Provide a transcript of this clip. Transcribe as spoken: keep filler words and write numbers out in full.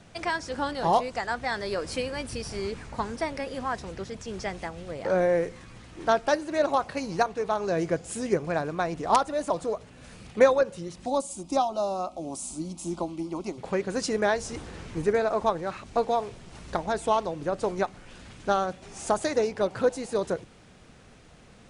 健康时空扭曲感到非常的有趣，因为其实狂战跟异化虫都是近战单位啊。呃，那但是这边的话，可以让对方的一个资源会来的慢一点啊。这边守住没有问题，不过死掉了哦，十一只工兵有点亏，可是其实没关系，你这边的二矿已经二矿赶快刷农比较重要。那 Sase 的一个科技是有整。